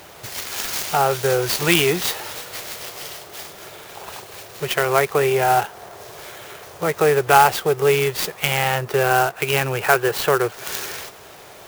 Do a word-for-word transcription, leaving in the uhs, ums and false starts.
of those leaves, which are likely uh, likely the basswood leaves. And uh, again, we have this sort of